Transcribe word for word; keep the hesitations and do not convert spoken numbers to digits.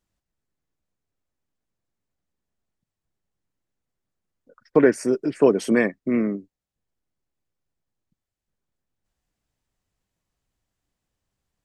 ストレス、そうですね。うん。